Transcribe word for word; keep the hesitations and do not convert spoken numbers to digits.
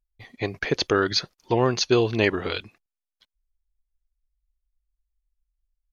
in Pittsburgh's Lawrenceville neighborhood.